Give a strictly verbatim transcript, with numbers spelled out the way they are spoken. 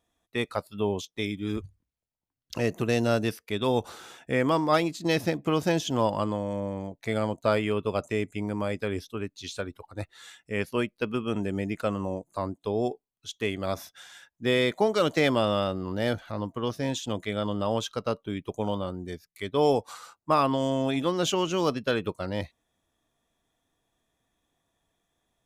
で活動している、えー、トレーナーですけど、えー、まあ毎日ね、プロ選手の、あのー、怪我の対応とかテーピング巻いたりストレッチしたりとかね、えー、そういった部分でメディカルの担当をしています。で、今回のテーマのね、あの、プロ選手の怪我の治し方というところなんですけど、まあ、あのー、いろんな症状が出たりとかね、